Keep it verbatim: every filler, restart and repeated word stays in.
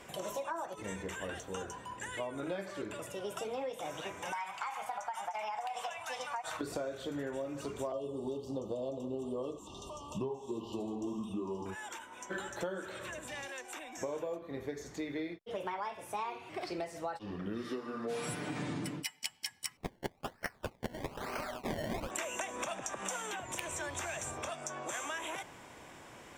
T V's too old. Can't get parts for it. Call them the next week. This T V's too new, he says. You can ask me several questions, but any other way to get T V parts? Besides Shamir, one supplier who lives in a van in New York? Nope, that's the only way to go. Kirk. Bobo, can you fix the T V? Please, my wife is sad. She misses watching the news every morning.